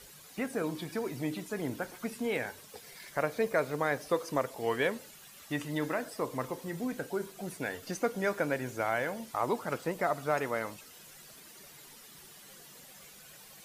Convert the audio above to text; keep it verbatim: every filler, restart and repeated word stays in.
Специи лучше всего измельчить самим, так вкуснее. Хорошенько отжимаю сок с моркови. Если не убрать сок, морковь не будет такой вкусной. Чеснок мелко нарезаю, а лук хорошенько обжариваю.